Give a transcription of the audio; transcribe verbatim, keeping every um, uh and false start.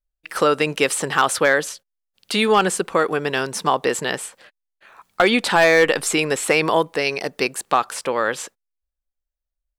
clothing, gifts, and housewares? Do you want to support women-owned small business? Are you tired of seeing the same old thing at big box stores?